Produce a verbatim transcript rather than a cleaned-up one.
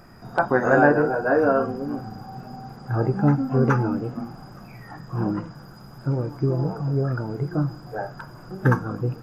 Tắt quyền lên đây để để ngồi đi con, vô đây ngồi đi. Ngồi. Xong rồi kêu mấy con vô ngồi đi con. Vô ngồi đi.